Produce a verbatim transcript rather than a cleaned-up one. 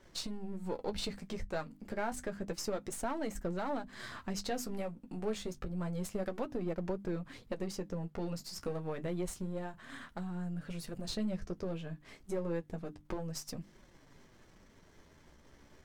очень в общих каких-то красках это все описала и сказала, а сейчас у меня больше есть понимание. Если я работаю, я работаю, я даюсь этому полностью с головой, да, если я а, нахожусь в отношениях, то тоже делаю это вот полностью.